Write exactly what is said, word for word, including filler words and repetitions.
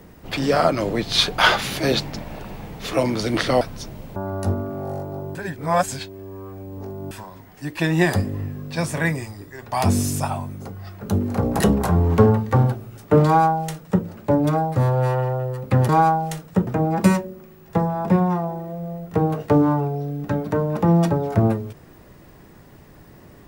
piano, which first from the cloud. You can hear it, just ringing bass sound.